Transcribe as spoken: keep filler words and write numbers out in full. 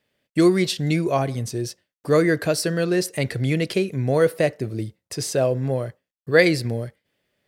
You'll reach new audiences, grow your customer list, and communicate more effectively to sell more, raise more,